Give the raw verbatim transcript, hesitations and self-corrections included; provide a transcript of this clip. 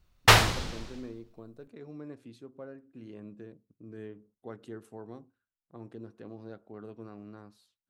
De repente me di cuenta que es un beneficio para el cliente de cualquier forma, aunque no estemos de acuerdo con algunas